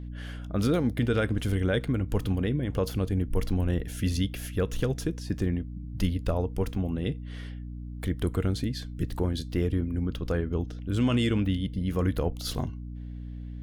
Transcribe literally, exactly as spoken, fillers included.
En dus, je kunt dat eigenlijk een beetje vergelijken met een portemonnee, maar in plaats van dat in je portemonnee fysiek fiat geld zit, zit er in je digitale portemonnee cryptocurrencies, bitcoins, ethereum, noem het wat je wilt. Dus een manier om die, die valuta op te slaan.